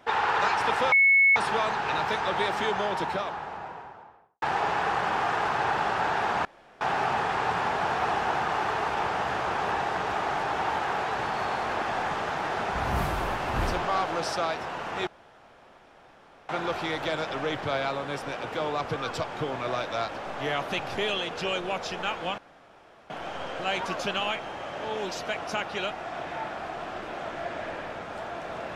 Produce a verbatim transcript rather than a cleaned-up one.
That's the first one, and I think there'll be a few more to come. It's a marvellous sight. Even looking again at the replay, Alan, isn't it? A goal up in the top corner like that. Yeah, I think he'll enjoy watching that one later tonight. Oh, spectacular.